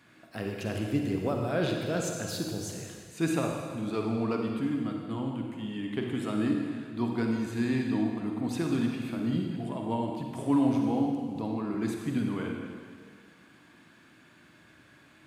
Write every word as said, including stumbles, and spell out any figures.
Avec l'arrivée des rois mages grâce à ce concert. C'est ça, nous avons l'habitude maintenant, depuis quelques années, d'organiser donc le concert de l'Épiphanie pour avoir un petit prolongement dans l'esprit de Noël.